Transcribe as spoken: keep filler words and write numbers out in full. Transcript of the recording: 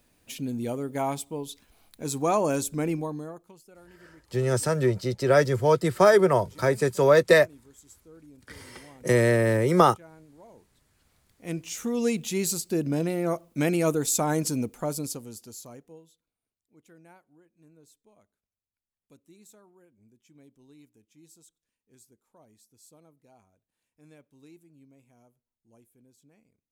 in the other Gospels, as well as many more miracles that aren't even recorded. じゅうにがつさんじゅういちにち、ライジンよんじゅうごの解説を終えて、えー、今、And truly, Jesus did many, many other signs in the presence of his disciples, which are not written in this book. But these are written that you may believe that Jesus is the Christ, the Son of God, and that believing you may have life in his name.